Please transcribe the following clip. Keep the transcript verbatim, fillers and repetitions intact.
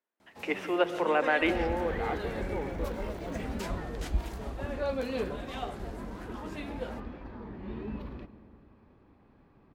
Que sudas por la nariz.